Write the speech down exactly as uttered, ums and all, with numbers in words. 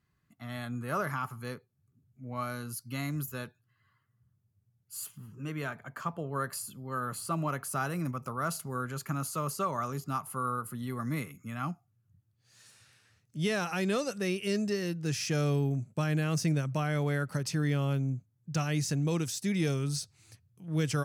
And the other half of it was games that maybe a, a couple were ex- were somewhat exciting, but the rest were just kind of so-so, or at least not for, for you or me, you know? Yeah, I know that they ended the show by announcing that BioWare, Criterion, DICE, and Motive Studios, which are